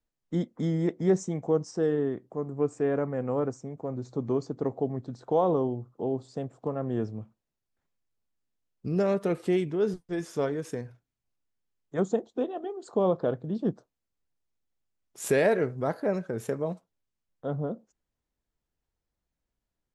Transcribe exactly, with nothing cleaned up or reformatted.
E, e, e assim, quando você, quando você era menor, assim, quando estudou, você trocou muito de escola ou, ou sempre ficou na mesma? Não, eu troquei duas vezes só, e assim. Eu sempre estudei na mesma escola, cara, acredito. Sério? Bacana, cara, isso é bom. Aham.